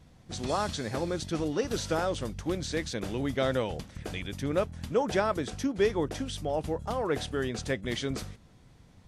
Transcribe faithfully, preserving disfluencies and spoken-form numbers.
Locks and helmets to the latest styles from Twin Six and Louis Garneau. Need a tune-up? No job is too big or too small for our experienced technicians.